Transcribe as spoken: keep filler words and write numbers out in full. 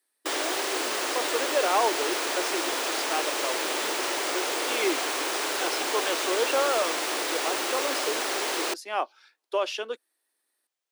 O pastor Everaldo aí, que está servindo de escada para alguém, que assim começou, eu já, já lancei no Twitter, assim, ó, tô achando que